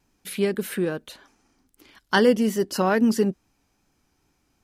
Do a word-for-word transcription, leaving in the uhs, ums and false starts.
vier geführt. Alle diese Zeugen sind